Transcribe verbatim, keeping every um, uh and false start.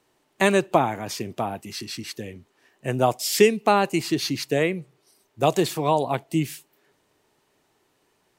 en het parasympathische systeem. En dat sympathische systeem, dat is vooral actief